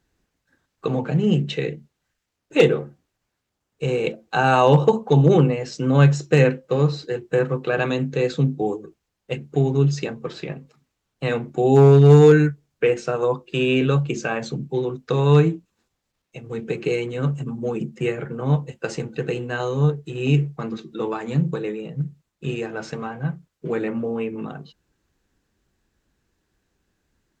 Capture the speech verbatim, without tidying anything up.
como caniche, pero eh, a ojos comunes, no expertos, el perro claramente es un poodle. Es poodle cien por ciento. Es un poodle, pesa dos kilos, quizás es un poodle toy, es muy pequeño, es muy tierno, está siempre peinado y cuando lo bañan huele bien y a la semana huele muy mal.